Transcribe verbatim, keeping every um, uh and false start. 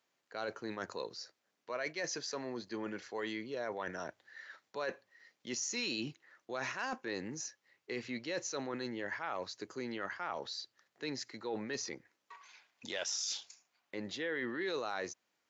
Gotta clean my clothes. But I guess if someone was doing it for you, yeah, why not? But you see, what happens if you get someone in your house to clean your house, things could go missing. Yes. And Jerry realized